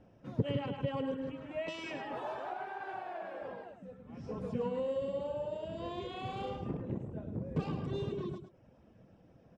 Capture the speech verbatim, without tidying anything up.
Prêt à faire le triplé. Attention.